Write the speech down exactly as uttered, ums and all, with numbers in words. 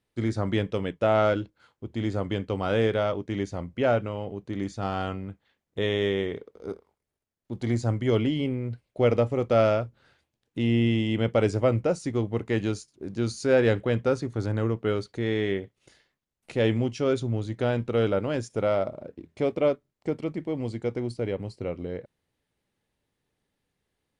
utilizan viento metal, utilizan viento madera, utilizan piano, utilizan, eh, eh, utilizan violín, cuerda frotada. Y me parece fantástico porque ellos, ellos se darían cuenta si fuesen europeos que, que hay mucho de su música dentro de la nuestra. ¿Qué otra, qué otro tipo de música te gustaría mostrarle?